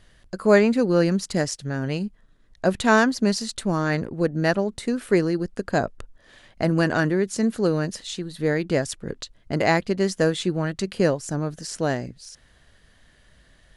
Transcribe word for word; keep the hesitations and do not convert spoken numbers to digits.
According to William's testimony, of times Missus Twine would meddle too freely with the cup, and when under its influence she was very desperate and acted as though she wanted to kill some of the slaves.